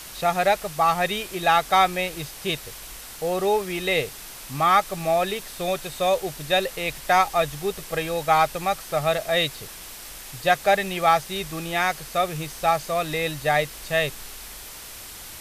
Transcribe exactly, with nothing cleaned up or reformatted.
शहरक बाहरी इलाकामे स्थित ऑरोविले माँक मौलिक सोचसँ उपजल एकटा अजगुत प्रयोगात्मक शहर अछि, जकर निवासी दुनियाक सभ हिस्सासँ लेल जाइत छथि।